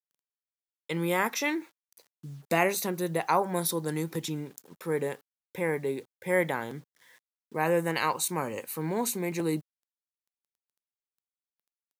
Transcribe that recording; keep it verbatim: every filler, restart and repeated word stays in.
In reaction, batters attempted to outmuscle the new pitching parad- parad- paradigm rather than outsmart it. For most Major League